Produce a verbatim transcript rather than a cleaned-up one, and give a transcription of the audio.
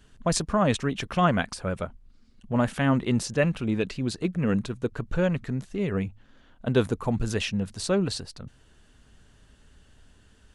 My surprise reached a climax, however, when I found incidentally that he was ignorant of the Copernican theory and of the composition of the solar system.